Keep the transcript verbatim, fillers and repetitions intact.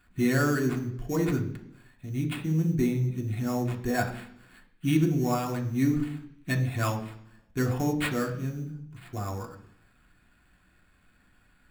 The air is poisoned, and each human being inhales death. Even while in youth and health, their hopes are in the flower.